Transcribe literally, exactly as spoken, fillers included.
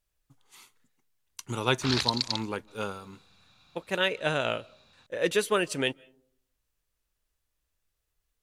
But I'd like to move on on like um Well, can I? Uh, I just wanted to mention